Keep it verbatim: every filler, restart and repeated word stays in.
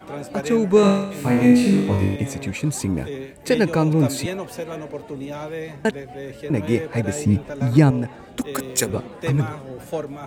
ꯑꯆꯧꯕ financial audit ꯏꯟꯁꯇꯤꯇ꯭ꯌꯨꯁꯟꯁꯤꯡꯅ ꯆꯠꯅ ꯀꯥꯡꯂꯣꯟꯁꯤꯡ ꯍꯥꯏꯕꯁꯤ ꯌꯥꯝꯅ ꯇꯨꯀꯠꯆꯕ ꯑꯃꯅꯤ꯫